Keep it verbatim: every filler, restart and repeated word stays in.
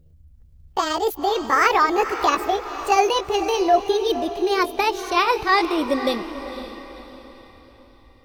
Paris दे बार रौनक cafe चलदे फिरदे लोकें गी दिक्खने आस्तै शैल थाह्र देई दिंदे न।